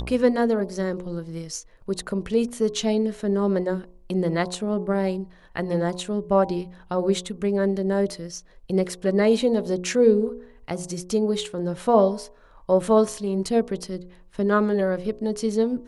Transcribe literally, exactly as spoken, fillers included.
To give another example of this, which completes the chain of phenomena in the natural brain and the natural body, I wish to bring under notice, in explanation of the true, as distinguished from the false, or falsely interpreted, phenomena of hypnotism,